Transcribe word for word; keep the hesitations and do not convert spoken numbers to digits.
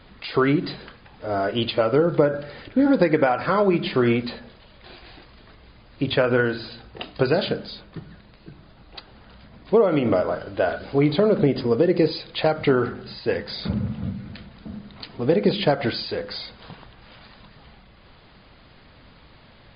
treat uh, each other, but do we ever think about how we treat each other's possessions? What do I mean by that? Will you turn with me to Leviticus chapter six? Leviticus chapter six.